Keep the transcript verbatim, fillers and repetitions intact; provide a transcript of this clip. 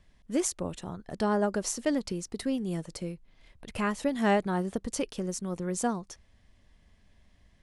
This brought on a dialogue of civilities between the other two, but Catherine heard neither the particulars nor the result.